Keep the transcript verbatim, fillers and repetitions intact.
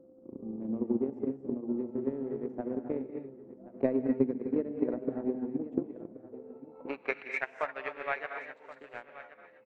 me enorgullece, me enorgullece de, de saber que, que hay gente que te quiere, que gracias a Dios es mucho, y que quizás cuando yo me vaya, pues